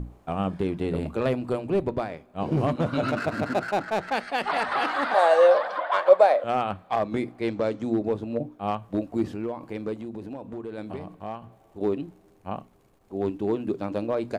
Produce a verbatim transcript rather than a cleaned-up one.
Ah, betul betul deh. Klaim klaim klaim bye. Bye. Ah, ambil kain baju apa semua. Ah, bungkus seluar kain baju apa semua, bu dalam beg. Ah, turun. Ah, turun turun duduk tangga-tangga ikat